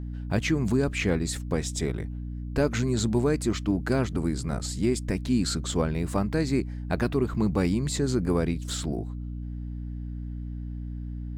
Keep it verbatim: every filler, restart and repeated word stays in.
о чем вы общались в постели. Также не забывайте, что у каждого из нас есть такие сексуальные фантазии, о которых мы боимся заговорить вслух.